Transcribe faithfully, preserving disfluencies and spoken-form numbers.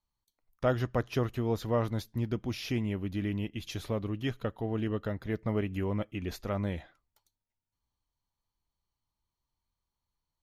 Также подчеркивалась важность недопущения выделения из числа других какого-либо конкретного региона или страны.